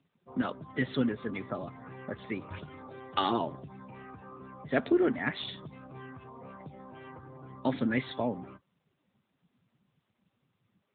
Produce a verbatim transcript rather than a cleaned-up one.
No, this one is the new fella. Let's see. Oh. Is that Pluto Nash? Also, nice phone.